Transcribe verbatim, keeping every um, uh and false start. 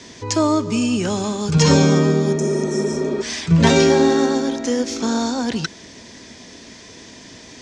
طبیعت نکرده فریاد